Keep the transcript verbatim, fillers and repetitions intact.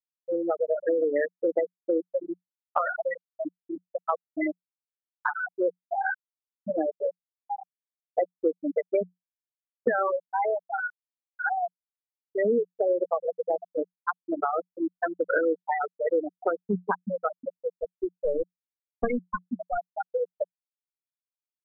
a little bit earlier with education or other things to help them uh, with, uh, you know, with uh, education business. So I am, uh, I am really excited about what the benefit is talking about in terms of early childhood. And of course, he's talking about this with the teachers, but he's talking about something